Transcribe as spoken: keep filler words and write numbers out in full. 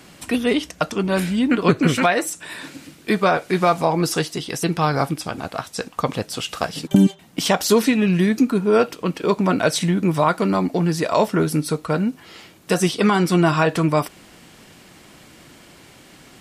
aufgeregt, Adrenalin, Rückenschweiß, über, über warum es richtig ist, den Paragraphen zweihundertachtzehn komplett zu streichen. Ich habe so viele Lügen gehört und irgendwann als Lügen wahrgenommen, ohne sie auflösen zu können, dass ich immer in so einer Haltung war.